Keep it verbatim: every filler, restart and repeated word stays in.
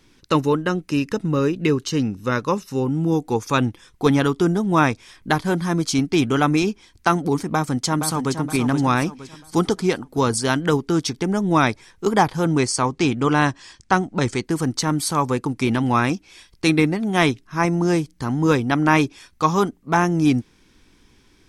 Tổng vốn đăng ký cấp mới, điều chỉnh và góp vốn mua cổ phần của nhà đầu tư nước ngoài đạt hơn hai mươi chín tỷ đô la Mỹ, tăng bốn phẩy ba phần trăm so với cùng kỳ năm ngoái. Vốn thực hiện của dự án đầu tư trực tiếp nước ngoài ước đạt hơn mười sáu tỷ đô la, tăng bảy phẩy bốn phần trăm so với cùng kỳ năm ngoái. Tính đến hết ngày hai mươi tháng mười năm nay, có hơn ba nghìn